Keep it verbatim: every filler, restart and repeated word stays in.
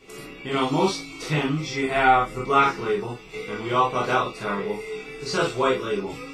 You know, most Tims, you have the black label, and we all thought that was terrible. This has white label.